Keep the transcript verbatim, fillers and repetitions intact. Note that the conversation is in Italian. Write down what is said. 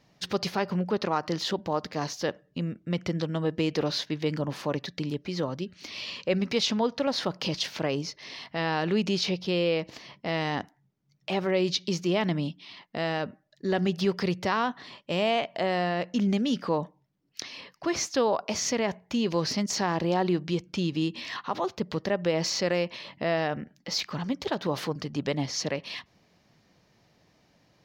Spotify comunque trovate il suo podcast, in, mettendo il nome Bedros vi vengono fuori tutti gli episodi, e mi piace molto la sua catchphrase. Uh, lui dice che uh, average is the enemy, uh, la mediocrità è uh, il nemico. Questo essere attivo senza reali obiettivi a volte potrebbe essere uh, sicuramente la tua fonte di benessere,